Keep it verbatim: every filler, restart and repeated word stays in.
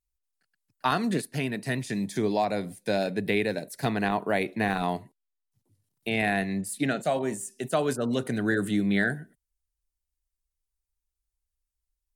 I'm just paying attention to a lot of the the data that's coming out right now. And, you know, it's always it's always a look in the rear view mirror